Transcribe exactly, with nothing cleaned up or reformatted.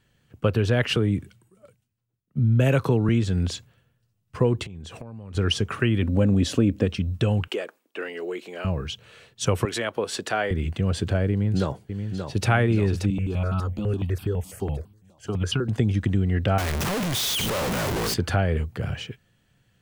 but there's actually medical reasons, proteins, hormones that are secreted when we sleep that you don't get during your waking hours. So, for example, satiety. Do you know what satiety means? No. Means? no. Satiety no. is the uh, ability to feel full. So there's certain things you can do in your diet. How do you spell that word? Satiety. Oh, gosh.